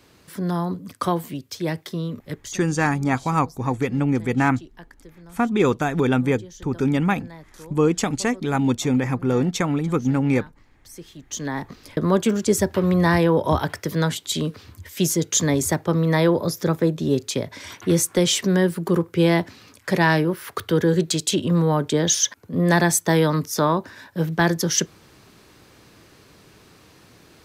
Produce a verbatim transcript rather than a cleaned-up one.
Chuyên gia, nhà khoa học của Học viện Nông nghiệp Việt Nam. Phát biểu tại buổi làm việc, Thủ tướng nhấn mạnh, với trọng trách là một trường đại học lớn trong lĩnh vực nông nghiệp, Młodzi ludzie zapominają o aktywności fizycznej, zapominają o zdrowej diecie. Jesteśmy w grupie krajów, w których dzieci i młodzież narastająco w bardzo szybkim